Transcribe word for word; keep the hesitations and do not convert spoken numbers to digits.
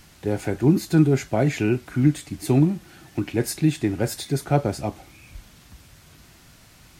Der verdunstende Speichel kühlt die Zunge und letztlich den Rest des Körpers ab.